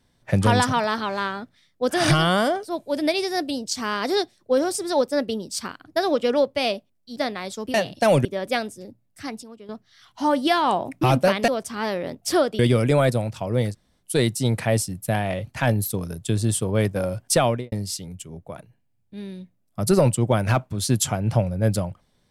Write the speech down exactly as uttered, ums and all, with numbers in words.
很正常。好啦好啦好啦，我真的说我的能力就真的比你差，就是我说是不是我真的比你差？但是我觉得如果被一个人来说，但但我觉得这样子看清，我觉得说好哟，面板比我差的人彻底有另外一种讨论，也最近开始在探索的，就是所谓的教练型主管。嗯，啊，这种主管他不是传统的那种